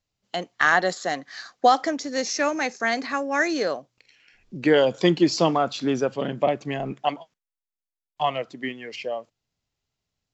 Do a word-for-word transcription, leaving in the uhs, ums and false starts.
and Addison. Welcome to the show, my friend. How are you? Good. Thank you so much, Lisa, for inviting me. I'm, I'm honored to be in your show.